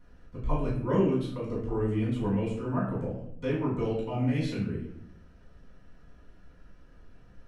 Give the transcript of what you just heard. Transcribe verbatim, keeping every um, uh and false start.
The public roads of the Peruvians were most remarkable. They were built on masonry.